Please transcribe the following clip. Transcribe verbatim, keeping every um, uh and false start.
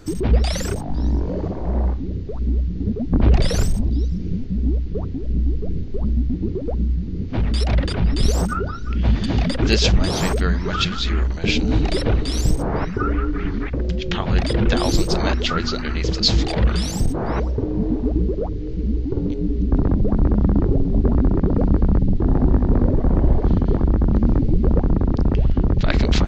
This reminds me very much of Zero Mission. There's probably thousands of Metroids underneath this floor. If I can find